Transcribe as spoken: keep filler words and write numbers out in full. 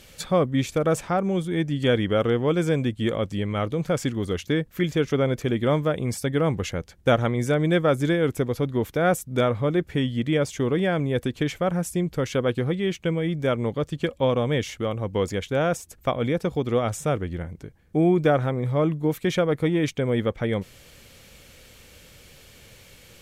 تا بیشتر از هر موضوع دیگری بر روال زندگی عادی مردم تاثیر گذاشته فیلتر شدن تلگرام و اینستاگرام باشد. در همین زمینه وزیر ارتباطات گفته است در حال پیگیری از شورای امنیت کشور هستیم تا شبکه‌های اجتماعی در نقاطی که آرامش به آنها بازگشته است فعالیت خود را از سر بگیرند. او در همین حال گفت که شبکه‌های اجتماعی و پیام